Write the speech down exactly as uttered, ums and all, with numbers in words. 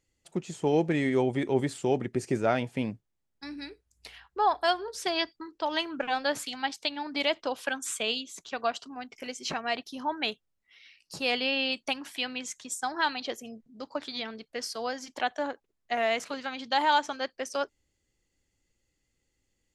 discutir sobre, ouvir, ouvir sobre, pesquisar, enfim. Uhum. Bom, eu não sei, eu não tô lembrando assim, mas tem um diretor francês que eu gosto muito, que ele se chama Eric Romer, que ele tem filmes que são realmente assim do cotidiano de pessoas e trata é, exclusivamente da relação da pessoa